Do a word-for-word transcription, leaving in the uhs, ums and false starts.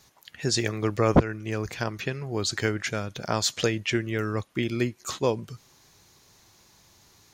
His younger brother Neil Campion was a coach at Aspley Junior Rugby League club.